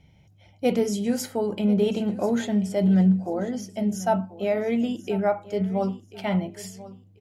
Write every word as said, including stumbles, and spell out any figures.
It is useful in dating ocean sediment cores and subaerially erupted volcanics.